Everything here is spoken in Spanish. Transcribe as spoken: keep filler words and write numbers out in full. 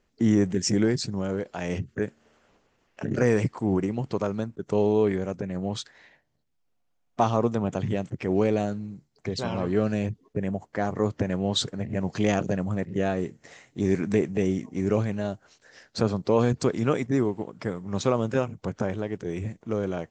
Y desde el siglo diecinueve a este, redescubrimos totalmente todo y ahora tenemos pájaros de metal gigantes que vuelan, que son Claro. aviones, tenemos carros, tenemos energía nuclear, tenemos energía hi- hidr- de, de hidrógeno, o sea, son todos estos, y no, y te digo co- que no solamente la respuesta es la que te dije, lo de la